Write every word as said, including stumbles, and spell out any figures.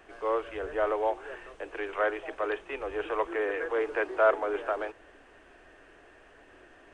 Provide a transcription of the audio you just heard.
y el diálogo entre israelíes y palestinos, y eso es lo que voy a intentar modestamente.